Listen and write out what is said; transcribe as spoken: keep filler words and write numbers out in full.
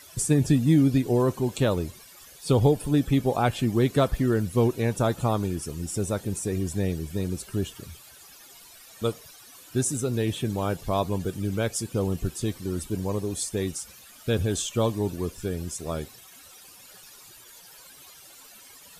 listening to you, the Oracle Kelly. So hopefully people actually wake up here and vote anti-communism. He says I can say his name. His name is Christian. Look, this is a nationwide problem, but New Mexico in particular has been one of those states that has struggled with things like